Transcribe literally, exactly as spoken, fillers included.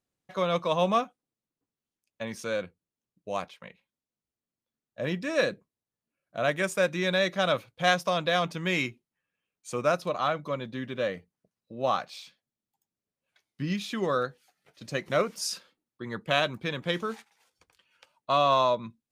in Oklahoma? And he said, watch me. And he did. And I guess that D N A kind of passed on down to me. So that's what I'm going to do today. Watch. Be sure to take notes. Bring your pad and pen and paper. Um,